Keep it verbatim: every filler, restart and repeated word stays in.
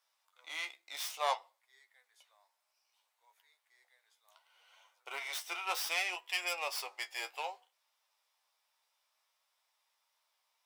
и Ислам. Регистрира се и отиде на събитието.